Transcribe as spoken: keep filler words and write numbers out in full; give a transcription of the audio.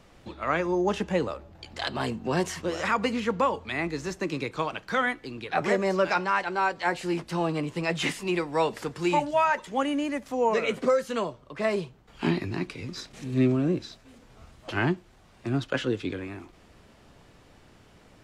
All right, well, what's your payload? My what? How big is your boat, man? Because this thing can get caught in a current, it can get Okay, ripped. man, look, I'm not, I'm not actually towing anything. I just need a rope, so please. For what? What do you need it for? Look, it's personal, okay? All right, in that case, you need one of these. All right? You know, especially if you're getting out.